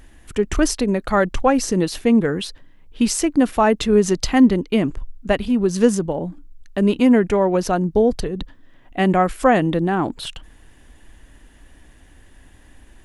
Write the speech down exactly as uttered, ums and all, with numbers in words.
After twisting the card twice in his fingers, he signified to his attendant imp that he was visible, and the inner door was unbolted, and our friend announced.